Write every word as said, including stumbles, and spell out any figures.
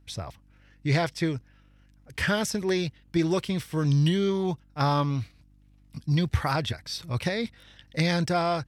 yourself. You have to constantly be looking for new um, new projects, okay? And uh,